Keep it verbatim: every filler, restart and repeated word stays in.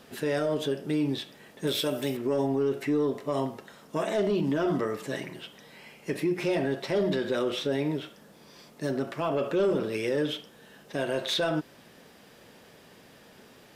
fails, it means there's something wrong with a fuel pump or any number of things. If you can't attend to those things, then the probability is that at some